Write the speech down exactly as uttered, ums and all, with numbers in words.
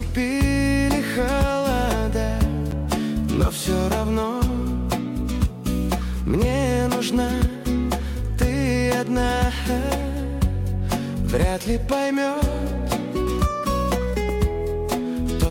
Пили холода, но все равно мне нужна ты одна. Вряд ли поймет, кто